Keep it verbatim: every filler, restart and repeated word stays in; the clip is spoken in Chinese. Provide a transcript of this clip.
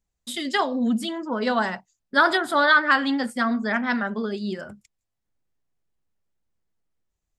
去就五斤左右哎，然后就说让他拎个箱子，让他还蛮不乐意的。